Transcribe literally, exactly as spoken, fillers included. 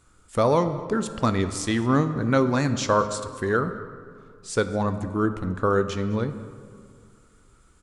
"Fellow, there's plenty of sea room and no land sharks to fear," said one of the group encouragingly.